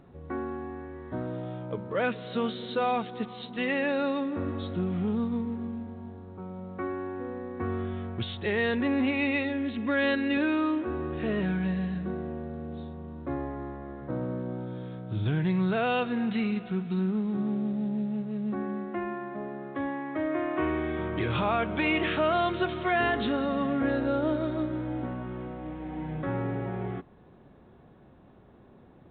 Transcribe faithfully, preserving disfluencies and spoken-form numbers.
A breath so soft it stills the room. We're standing here as brand new parents, learning love in deeper bloom. Your heartbeat hums a fragile rhythm.